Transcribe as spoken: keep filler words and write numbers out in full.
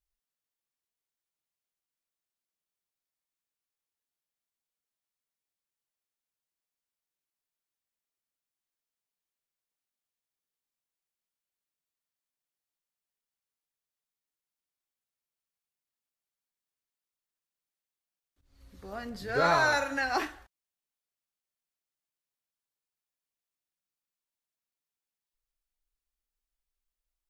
Buongiorno!